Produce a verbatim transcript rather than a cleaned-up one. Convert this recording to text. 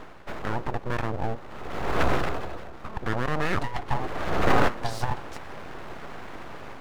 وانت بتمرن ايه؟ بمعنى بالظبط